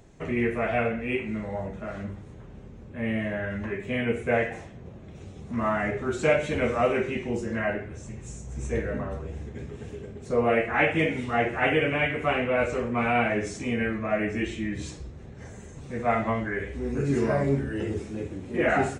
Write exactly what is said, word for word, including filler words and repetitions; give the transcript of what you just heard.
If I haven't eaten in a long time, and it can affect my perception of other people's inadequacies, to say that mildly. So like I can like I get a magnifying glass over my eyes, seeing everybody's issues if I'm hungry for too long. Yeah.